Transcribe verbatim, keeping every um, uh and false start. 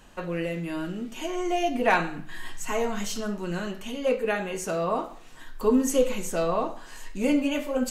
보려면 텔레그램 사용하시는 분은 텔레그램에서 검색해서 유엔미래 포럼